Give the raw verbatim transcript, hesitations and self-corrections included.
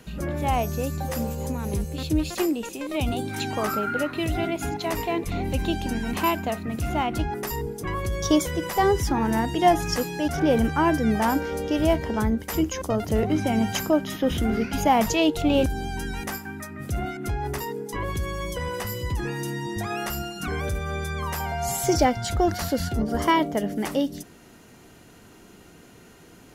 Güzelce kekimiz tamamen pişmiş. Şimdi ise üzerine iki çikolatayı bırakıyoruz öyle sıcakken ve kekimizin her tarafını güzelce kestikten sonra birazcık bekleyelim. Ardından geriye kalan bütün çikolataları üzerine çikolata sosumuzu güzelce ekleyelim. Sıcak çikolata sosumuzu her tarafına ek